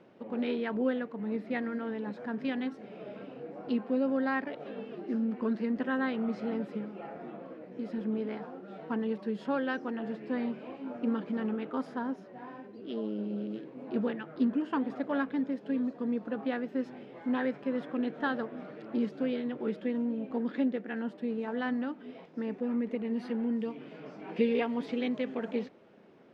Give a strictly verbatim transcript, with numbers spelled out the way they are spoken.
Con ella vuelo, como decía en una de las canciones, y puedo volar concentrada en mi silencio. Y esa es mi idea. Cuando yo estoy sola, cuando yo estoy imaginándome cosas. Y, y bueno, incluso aunque esté con la gente, estoy con mi propia, a veces una vez que he desconectado y estoy, en, o estoy en, con gente pero no estoy hablando, me puedo meter en ese mundo que yo llamo silente porque es